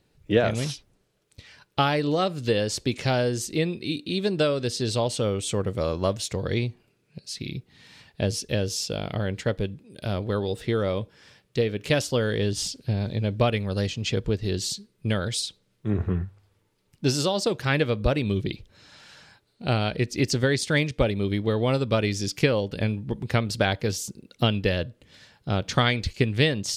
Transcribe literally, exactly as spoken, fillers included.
Yes. I love this because in even though this is also sort of a love story, as he, as as uh, our intrepid uh, werewolf hero, David Kessler is uh, in a budding relationship with his nurse. Mm-hmm. This is also kind of a buddy movie. Uh, it's it's a very strange buddy movie where one of the buddies is killed and comes back as undead, uh, trying to convince